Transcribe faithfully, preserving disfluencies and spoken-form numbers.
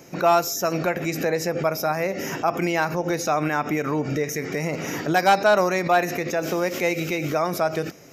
का संकट किस तरह से बरसा है, अपनी आंखों के सामने आप ये रूप देख सकते हैं। लगातार हो रही बारिश के चलते हुए कई कई गाँव साथियों